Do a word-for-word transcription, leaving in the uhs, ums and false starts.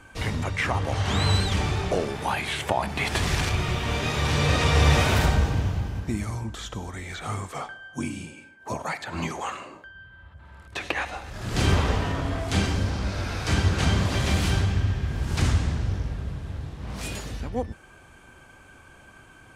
For trouble, always find it. The old story is over. We will write a new one together. What?